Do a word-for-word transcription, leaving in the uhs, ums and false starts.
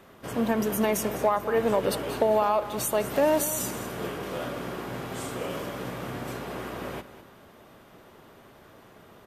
Sometimes it's nice and cooperative and it'll just pull out just like this.